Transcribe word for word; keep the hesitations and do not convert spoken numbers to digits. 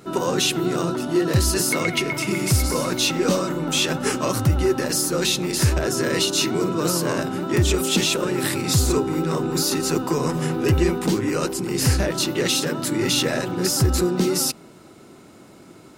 باش میاد یه لحظه ساکت هیست، با چی آروم شم آخ دیگه دستاش نیست، ازش چی مون واسه یه جفت چشای خیست و بیناموسی تو کن بگم پوریات نیست، هرچی گشتم توی شهر مثل تو نیست.